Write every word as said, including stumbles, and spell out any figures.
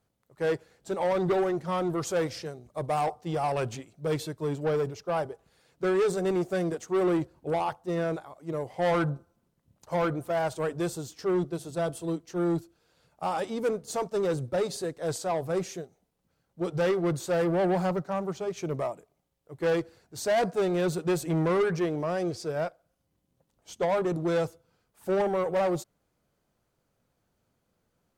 Okay? It's an ongoing conversation about theology, basically is the way they describe it. There isn't anything that's really locked in, you know, hard, hard and fast, right? This is truth, this is absolute truth. Uh, even something as basic as salvation, what they would say, well, we'll have a conversation about it. Okay? The sad thing is that this emerging mindset started with former, what I was